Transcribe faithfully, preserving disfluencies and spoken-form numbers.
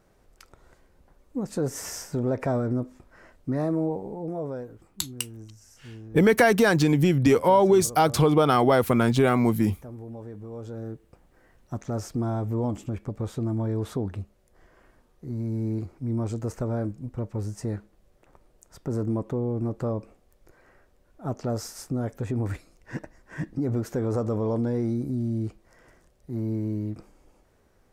Znaczy, zwlekałem, no, miałem umowę z... Emeka Ike and Genevieve, they always act husband and wife for Nigerian movie. Tam w umowie było, że Atlas ma wyłączność po prostu na moje usługi. I mimo, że dostawałem propozycję z P Z Motu, no to Atlas, no jak to się mówi, nie był z tego zadowolony i, i, i